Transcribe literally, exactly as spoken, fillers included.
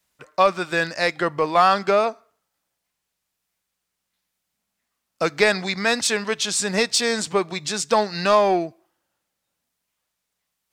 other than Edgar Berlanga. Again, we mentioned Richardson Hitchens, but we just don't know